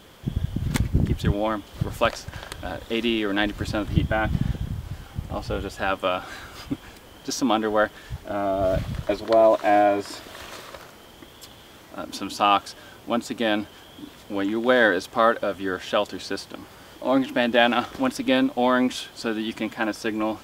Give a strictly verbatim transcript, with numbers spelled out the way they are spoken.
Keeps you warm, reflects uh, eighty or ninety percent of the heat back. Also just have uh, just some underwear, uh, as well as um, some socks. Once again, what you wear is part of your shelter system. Orange bandana, once again orange, so that you can kind of signal